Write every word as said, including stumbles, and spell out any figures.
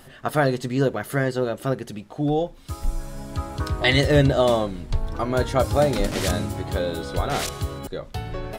I finally get to be like my friends. I finally get to be cool. And and um, I'm gonna try playing it again because why not? Let's go.